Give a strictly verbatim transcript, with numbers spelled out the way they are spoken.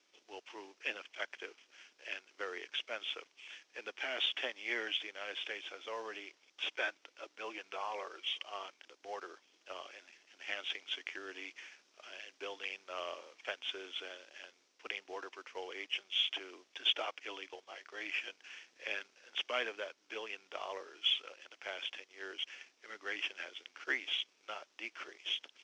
will prove ineffective and very expensive. In the past ten years, the United States has already spent a billion dollars on the border, uh, in enhancing security uh, and building uh, fences and, and putting Border Patrol agents to, to stop illegal migration. And in spite of that billion dollars uh, in the past ten years, immigration has increased, not decreased.